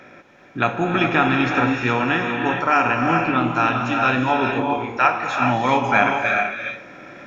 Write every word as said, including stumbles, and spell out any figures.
La pubblica amministrazione può trarre molti vantaggi dalle nuove opportunità che sono ora offerte.